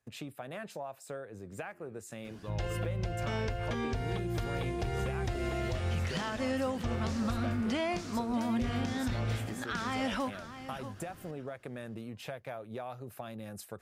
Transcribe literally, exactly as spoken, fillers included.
The Chief Financial Officer is exactly the same, spending time helping me frame exactly what you got it over on Monday morning. And I hope I definitely recommend that you check out Yahoo Finance for